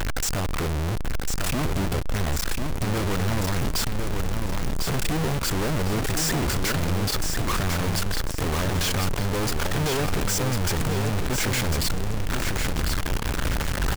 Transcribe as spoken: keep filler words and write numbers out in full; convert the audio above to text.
Songs and literature shows.